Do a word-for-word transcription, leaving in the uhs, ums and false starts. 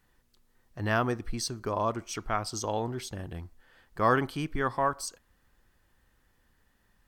And now may the peace of God, which surpasses all understanding, guard and keep your hearts